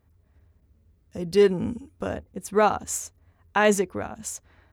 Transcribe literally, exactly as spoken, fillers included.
I didn't, but it's Russ. Isaac Russ.